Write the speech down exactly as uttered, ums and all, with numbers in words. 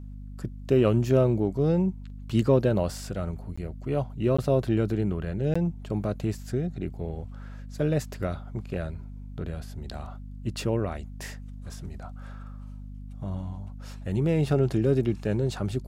그때 연주한 곡은 Bigger Than Us라는 곡이었고요. 이어서 들려드린 노래는 존 바티스트 그리고 셀레스트가 함께한 노래였습니다. It's Alright 였습니다. 어, 애니메이션을 들려드릴 때는 잠시